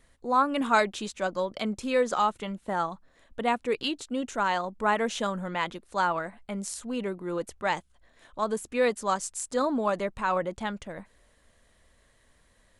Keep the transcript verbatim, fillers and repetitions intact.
Long and hard she struggled, and tears often fell, but after each new trial brighter shone her magic flower, and sweeter grew its breath, while the spirits lost still more their power to tempt her.